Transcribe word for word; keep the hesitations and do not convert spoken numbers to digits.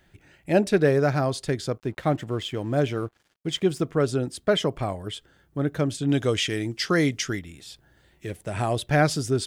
And today, the House takes up the controversial measure, which gives the president special powers when it comes to negotiating trade treaties. If the House passes this